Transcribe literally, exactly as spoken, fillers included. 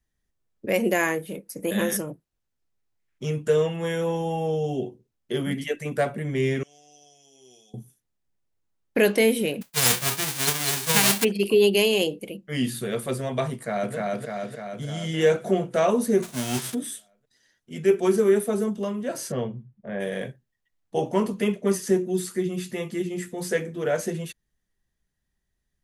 Verdade, você tem né? razão. Então eu eu iria tentar primeiro Proteger. é, proteger e Não isolar. pedir que ninguém entre. Isso, eu ia fazer uma barricada, ia contar os recursos e depois eu ia fazer um plano de ação. É, pô, quanto tempo com esses recursos que a gente tem aqui a gente consegue durar se a gente